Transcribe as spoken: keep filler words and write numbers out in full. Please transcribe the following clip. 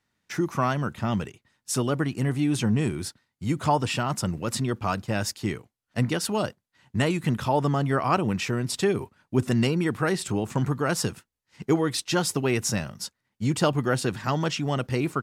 True crime or comedy, celebrity interviews or news, you call the shots on what's in your podcast queue. And guess what? Now you can call them on your auto insurance too with the Name Your Price tool from Progressive. It works just the way it sounds. You tell Progressive how much you want to pay for